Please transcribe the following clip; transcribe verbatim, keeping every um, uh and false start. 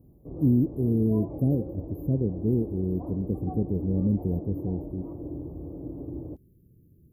y eh, cae acusado de eh, delitos impropios nuevamente, acoso.